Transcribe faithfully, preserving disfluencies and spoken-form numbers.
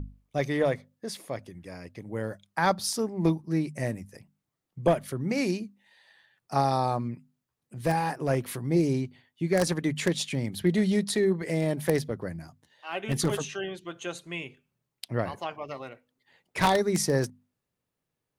Like you're like, this fucking guy can wear absolutely anything. But for me, um, that like for me, you guys ever do Twitch streams? We do YouTube and Facebook right now. I do and Twitch so for, streams, but just me. Right. I'll talk about that later. Kylie says,